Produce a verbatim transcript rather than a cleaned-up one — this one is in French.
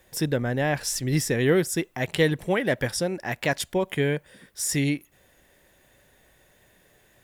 sais, de manière simili-sérieuse, tu sais, à quel point la personne, elle catch pas que c'est...